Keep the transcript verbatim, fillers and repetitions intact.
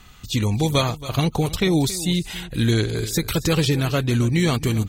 Chilombo va rencontrer aussi le secrétaire général de l'ONU, Antonio